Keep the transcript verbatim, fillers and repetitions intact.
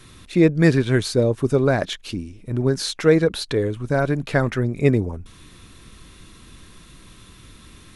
She admitted herself with a latch key and went straight upstairs without encountering anyone.